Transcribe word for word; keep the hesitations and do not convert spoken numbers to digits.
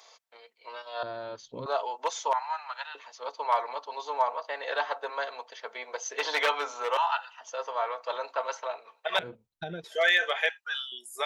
ما اسمه ده بص هو عموما مجال الحاسبات ومعلومات ونظم معلومات يعني الى حد ما متشابهين، بس ايه اللي جاب الزراعه للحاسبات ومعلومات؟ ولا انت مثلا انا انا شويه بحب الزراعه